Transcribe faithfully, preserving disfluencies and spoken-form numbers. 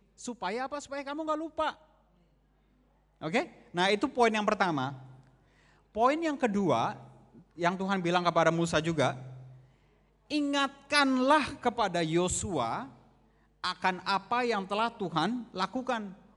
Supaya apa? Supaya kamu gak lupa. Oke? Nah itu poin yang pertama. Poin yang kedua, yang Tuhan bilang kepada Musa juga, ingatkanlah kepada Yosua akan apa yang telah Tuhan lakukan.